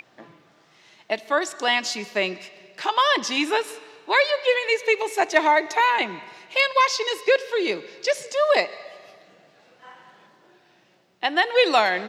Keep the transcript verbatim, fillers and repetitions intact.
At first glance, you think, come on, Jesus, why are you giving these people such a hard time? Hand washing is good for you. Just do it. And then we learn